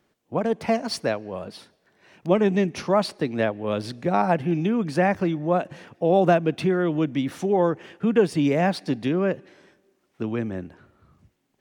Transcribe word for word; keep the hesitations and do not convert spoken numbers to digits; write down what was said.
What a task that was. What an entrusting that was. God, who knew exactly what all that material would be for, who does he ask to do it? The women.